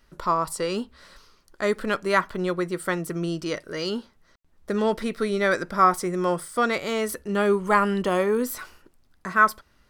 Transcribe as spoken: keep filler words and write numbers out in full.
party. Open up the app and you're with your friends immediately. The more people you know at the party, the more fun it is. No randos. A house